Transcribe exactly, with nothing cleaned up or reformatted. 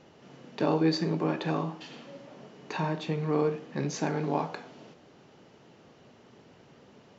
Dalview Singapore Hotel, Tah Ching Road and Simon Walk.